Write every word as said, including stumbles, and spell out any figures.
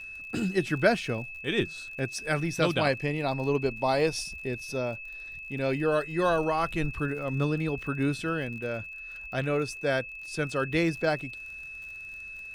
it's your best show. It is. It's at least that's no my doubt. opinion. I'm a little bit biased. It's uh, you know, you're our, you're our rockin' pro- a millennial producer, and uh, I noticed that since our days back.